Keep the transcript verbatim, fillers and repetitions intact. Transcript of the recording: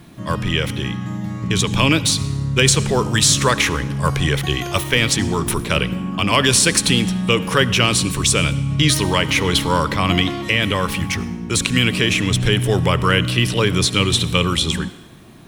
R P F D. His opponents, they support restructuring R P F D, a fancy word for cutting. On August sixteenth, vote Craig Johnson for Senate. He's the right choice for our economy and our future. This communication was paid for by Brad Keithley. This notice to voters is re-